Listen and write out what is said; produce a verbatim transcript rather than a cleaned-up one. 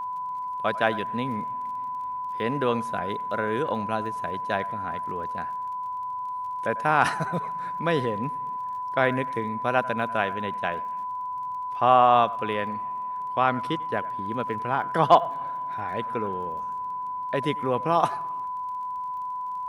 พอใจหยุดนิ่งเห็นดวงใสหรือองค์พระใสใจก็หายกลัวจ้ะแต่ถ้า ไม่เห็นก็ให้นึกถึงพระรัตนตรัยไว้ในใจพอเปลี่ยนความคิดจากผีมาเป็นพระก็หายกลัวไอ้ที่กลัวเพราะ